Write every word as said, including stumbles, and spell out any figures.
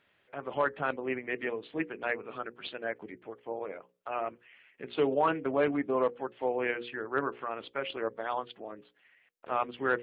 I have a hard time believing they'd be able to sleep at night with a one hundred percent equity portfolio. Um, and so one, the way we build our portfolios here at Riverfront, especially our balanced ones, um, is where if